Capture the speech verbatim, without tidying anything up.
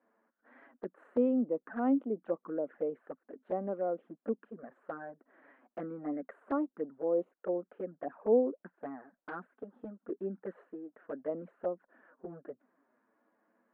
But seeing the kindly jocular face of the general, he took him aside, and in an excited voice told him the whole affair, asking him to intercede for Denísov, whom the